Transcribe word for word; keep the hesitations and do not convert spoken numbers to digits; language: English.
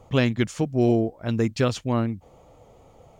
playing good football and they just weren't